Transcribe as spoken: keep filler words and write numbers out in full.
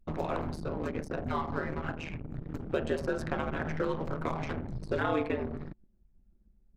bottom still, like I said, not very much, but just as kind of an extra little precaution. So now we can